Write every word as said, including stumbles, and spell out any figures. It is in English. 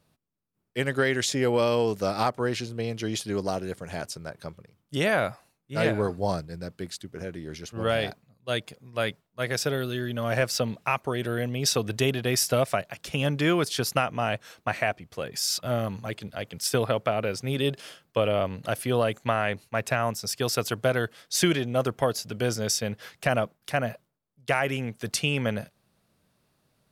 integrator, C O O, the operations manager. Used to do a lot of different hats in that company. Yeah. Yeah. Now you wear one, and that big stupid head of yours just one right. hat. Like, like, like I said earlier, you know, I have some operator in me, so the day-to-day stuff I, I can do. It's just not my my happy place. Um, I can I can still help out as needed, but um, I feel like my my talents and skill sets are better suited in other parts of the business, and kind of kind of guiding the team and